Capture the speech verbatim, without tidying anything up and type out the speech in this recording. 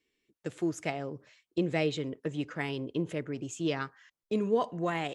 the full-scale invasion of Ukraine in February this year. In what way